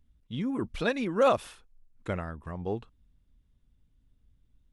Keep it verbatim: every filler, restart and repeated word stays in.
"You were plenty rough," Gunnar grumbled.